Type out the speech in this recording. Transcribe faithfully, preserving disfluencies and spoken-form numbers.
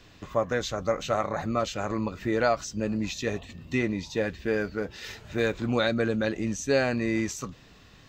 الفضيل شهر شهر الرحمه، شهر المغفره، خصنا يجتهد في الدين، يجتهد في في في المعامله مع الانسان، يصد